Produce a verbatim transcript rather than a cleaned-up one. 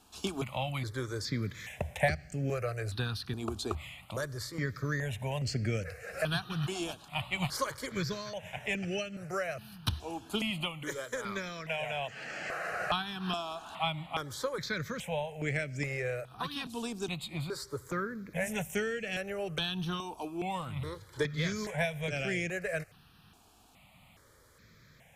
He would always do this. He would tap the wood on his desk and he would say, "Glad to see your career's going so good." And that would be it. It was like it was all in one breath. Oh, please don't do that now. no, no, no. I am, uh, I'm, I'm so excited. First of all, we have the, uh, oh, I can't yes. believe that it's, is this the third? It's the third annual Banjo Award mm-hmm. that yes. you have uh, that created. I... and